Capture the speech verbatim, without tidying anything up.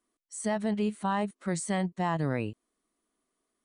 seventy-five percent battery.